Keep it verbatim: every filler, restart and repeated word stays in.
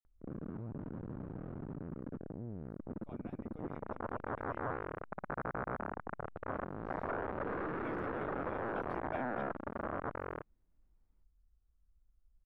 ก่อนหน้านี้ก็ยังทำตัวปกติเลยจะไม่รู้ว่าเราคิดแบบนั้น